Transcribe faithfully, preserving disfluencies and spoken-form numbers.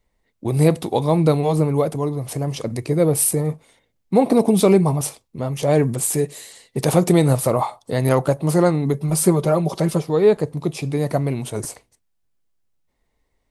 وان هي بتبقى غامضه معظم الوقت، برضه تمثيلها مش قد كده. بس ممكن اكون ظالمها مثلا، ما مش عارف، بس اتقفلت منها بصراحه. يعني لو كانت مثلا بتمثل بطريقه مختلفه شويه كانت ممكن تشدني اكمل المسلسل.